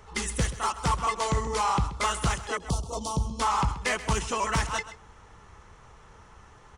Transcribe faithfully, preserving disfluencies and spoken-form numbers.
Disse esta capa agora, vazaste pra tua mamá, depois choraste.